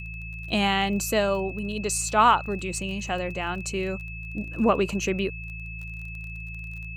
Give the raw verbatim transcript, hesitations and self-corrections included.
And so we need to stop reducing each other down to what we contribute.